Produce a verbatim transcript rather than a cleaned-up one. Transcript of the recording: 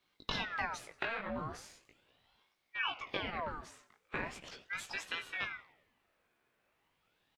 Animals, animals, animals, asked Mister Caesar.